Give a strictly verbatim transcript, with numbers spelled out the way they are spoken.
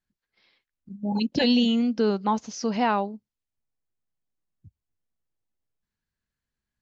Muito lindo. Nossa, surreal.